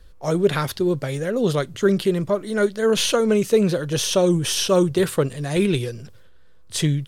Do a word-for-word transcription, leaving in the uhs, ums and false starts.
I would have to obey their laws, like drinking in public. You know, there are so many things that are just so, so different and alien to